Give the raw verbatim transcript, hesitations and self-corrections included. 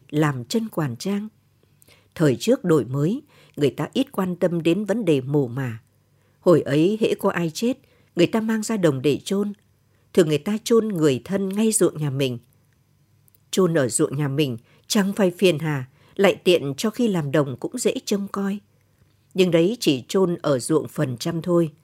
làm chân quản trang. Thời trước đổi mới, người ta ít quan tâm đến vấn đề mồ mả. Hồi ấy hễ có ai chết, người ta mang ra đồng để chôn. Thường người ta chôn người thân ngay ruộng nhà mình. Chôn ở ruộng nhà mình chẳng phải phiền hà, lại tiện cho khi làm đồng cũng dễ trông coi. Nhưng đấy chỉ chôn ở ruộng phần trăm thôi.